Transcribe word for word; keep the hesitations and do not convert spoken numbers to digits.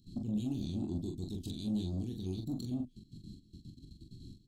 Kemudian untuk pekerjaan yang mereka lakukan